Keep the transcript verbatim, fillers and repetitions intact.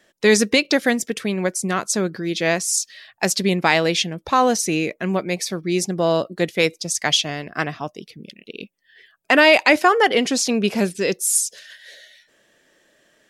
There's a big difference between what's not so egregious as to be in violation of policy and what makes for reasonable, good faith discussion on a healthy community. And I, I found that interesting because it's